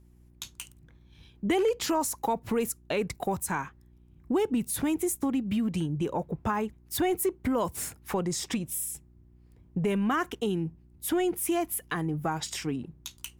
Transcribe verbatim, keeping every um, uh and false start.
Daily Trust corporate headquarters wey be twenty-story building dey occupy twenty plots for the streets. Dem mark im twentieth anniversary.